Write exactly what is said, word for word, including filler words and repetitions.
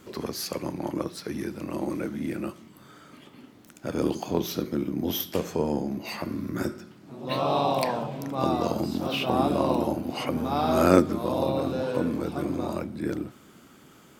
والسلام على سيدنا ونبينا أبي القاسم المصطفى محمد. اللهم, اللهم صل على محمد وعلى محمد وعجل